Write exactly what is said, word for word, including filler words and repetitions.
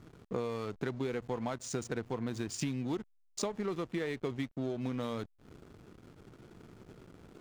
uh, trebuie reformați să se reformeze singuri, sau filozofia e că vii cu o mână